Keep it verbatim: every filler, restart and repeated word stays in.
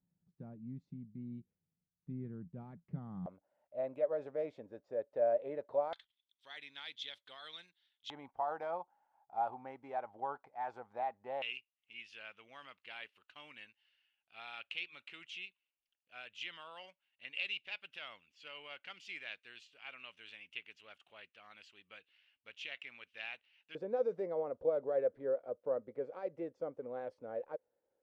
dot u c b theater dot com and get reservations. It's at uh, eight o'clock Friday night. Jeff Garland, Jimmy Pardo, uh, who may be out of work as of that day. He's uh, the warm-up guy for Conan. Uh, Kate Micucci, uh, Jim Earl, and Eddie Pepitone. So uh, come see that. There's I don't know if there's any tickets left, quite honestly, but but check in with that. There's, there's another thing I want to plug right up here up front, because I did something last night. I,